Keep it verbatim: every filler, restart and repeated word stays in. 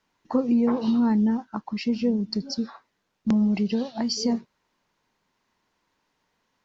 kuko iyo umwana akojeje urutoki mu muriro ashya